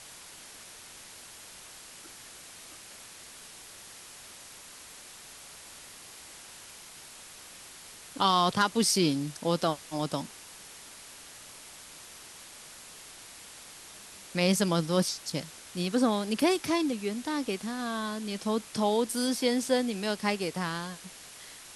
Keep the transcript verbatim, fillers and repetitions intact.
哦，他不行，我懂，我懂，没什么多钱。你为什么？你可以开你的元大给他啊，你的投投资先生，你没有开给他，